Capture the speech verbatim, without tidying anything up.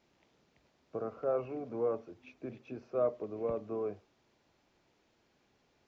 прохожу двадцать четыре часа под водой